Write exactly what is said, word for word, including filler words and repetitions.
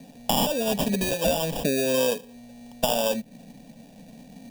I want you to be around for um,